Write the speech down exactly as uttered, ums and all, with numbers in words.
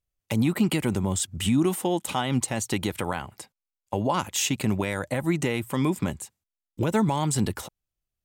And you can get her the most beautiful, time-tested gift around, a watch she can wear every day for movement. Whether mom's into